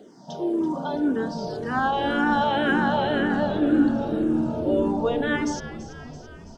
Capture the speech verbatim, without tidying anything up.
to understand. For when I